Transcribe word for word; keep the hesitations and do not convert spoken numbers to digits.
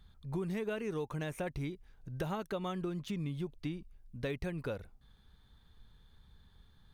गुन्हेगारी रोखण्यासाठी दहा कमांडोंची नियुक्ती दैठणकर